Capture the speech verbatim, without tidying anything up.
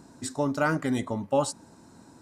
riscontra anche nei composti